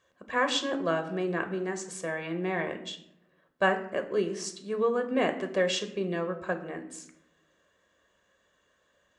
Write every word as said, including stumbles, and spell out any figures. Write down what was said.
A passionate love may not be necessary in marriage, but at least you will admit that there should be no repugnance.